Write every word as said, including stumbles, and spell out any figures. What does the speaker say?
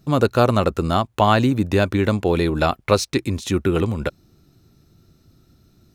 മതക്കാർ നടത്തുന്ന പാലി വിദ്യാപീഠം പോലെയുള്ള ട്രസ്റ്റ് ഇൻസ്റ്റിറ്റ്യൂട്ടുകളുമുണ്ട്.